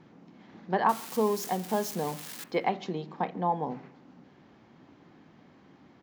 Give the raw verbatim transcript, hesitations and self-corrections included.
but up close and personal they're actually quite normal